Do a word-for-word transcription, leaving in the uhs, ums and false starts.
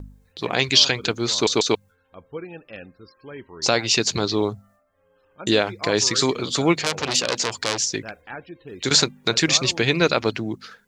so eingeschränkter wirst du, so, so sage ich jetzt mal so, ja, geistig, so, sowohl körperlich als auch geistig. Du bist natürlich nicht behindert, aber du